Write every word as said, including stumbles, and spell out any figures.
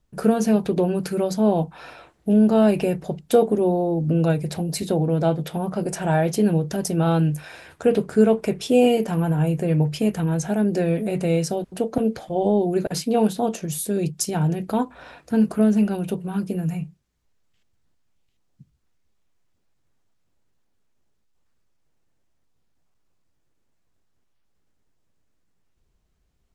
그런 생각도 너무 들어서 뭔가 이게 법적으로 뭔가 이게 정치적으로 나도 정확하게 잘 알지는 못하지만 그래도 그렇게 피해 당한 아이들, 뭐 피해 당한 사람들에 대해서 조금 더 우리가 신경을 써 줄 수 있지 않을까? 나는 그런 생각을 조금 하기는 해.